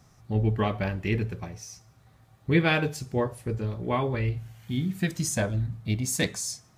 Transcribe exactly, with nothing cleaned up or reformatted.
mobile broadband data device. We've added support for the Huawei E five seven eighty-six